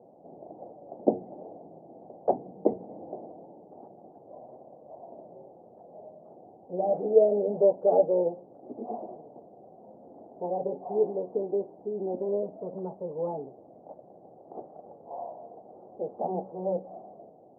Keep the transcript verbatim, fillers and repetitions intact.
La habían invocado para decirles el destino de esos naceguales. Esta mujer